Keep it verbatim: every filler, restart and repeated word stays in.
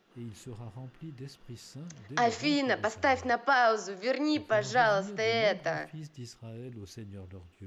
Et il sera rempli d'Esprit Saint. Афина, поставь на паузу, верни, пожалуйста, это. Fils d'Israël au Seigneur leur Dieu.